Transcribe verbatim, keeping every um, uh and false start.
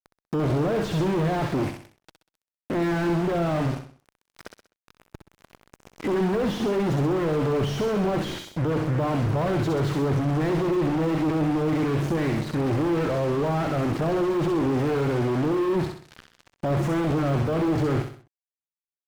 was let's be happy. And uh, in this day's world, there's so much that bombards us with negative, negative, negative things. We hear it a lot on television, we hear it in the news. Our friends and our buddies are